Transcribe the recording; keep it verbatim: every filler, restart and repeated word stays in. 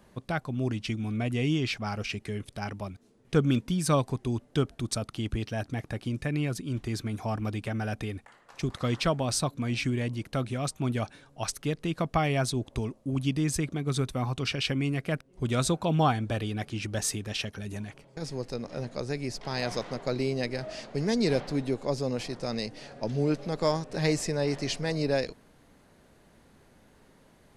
a Móri Zsigmond megyei és városi könyvtárban. Több mint tíz alkotó, több tucat képét lehet megtekinteni az intézmény harmadik emeletén. Csutkai Csaba, a szakmai zsűri egyik tagja azt mondja, azt kérték a pályázóktól, úgy idézzék meg az ötvenhatos eseményeket, hogy azok a ma emberének is beszédesek legyenek. Ez volt ennek az egész pályázatnak a lényege, hogy mennyire tudjuk azonosítani a múltnak a helyszíneit is, mennyire